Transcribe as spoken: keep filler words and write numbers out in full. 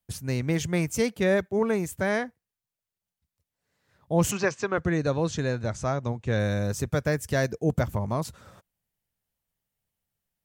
Mais je maintiens que pour l'instant, on sous-estime un peu les Devils chez l'adversaire. Donc, euh, c'est peut-être ce qui aide aux performances.